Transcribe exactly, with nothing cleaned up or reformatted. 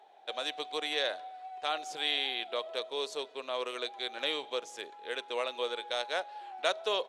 மதிப்புக்குரிய தான் ஸ்ரீ டாக்டர் கோசோக்குன் அவர்களுக்கு நினைவு பரிசு எடுத்து வழங்குவதற்காக டத்தோ